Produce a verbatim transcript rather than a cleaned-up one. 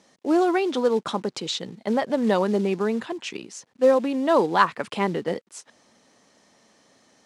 We'll arrange a little competition and let them know in the neighboring countries. There'll be no lack of candidates.